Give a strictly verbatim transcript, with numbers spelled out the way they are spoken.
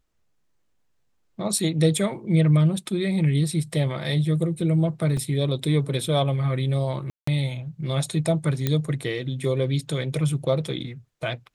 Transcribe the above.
No, sí, de hecho, mi hermano estudia ingeniería de sistemas. eh, Yo creo que es lo más parecido a lo tuyo, por eso a lo mejor y no, no, me- no estoy tan perdido porque él, yo lo he visto, entro a su cuarto y está